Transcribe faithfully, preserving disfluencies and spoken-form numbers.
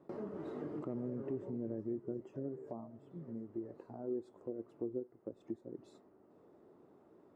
Communities near agricultural farms may be at higher risk for exposure to pesticides.